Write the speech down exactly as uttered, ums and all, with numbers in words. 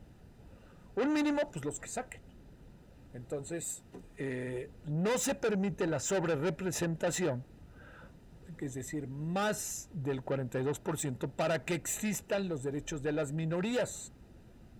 Un mínimo, pues los que saquen. Entonces, eh, no se permite la sobrerepresentación, es decir, más del cuarenta y dos por ciento, para que existan los derechos de las minorías.